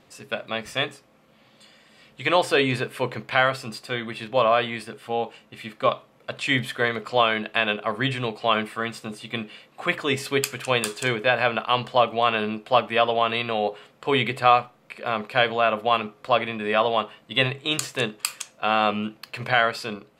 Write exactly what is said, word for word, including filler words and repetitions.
if that makes sense. You can also use it for comparisons too, which is what I use it for. If you've got a Tube Screamer clone and an original clone, for instance, you can quickly switch between the two without having to unplug one and plug the other one in, or pull your guitar um, cable out of one and plug it into the other one. You get an instant um, comparison